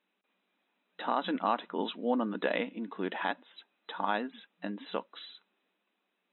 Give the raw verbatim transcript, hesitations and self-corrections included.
Tartan articles worn on the day include hats, ties, and socks.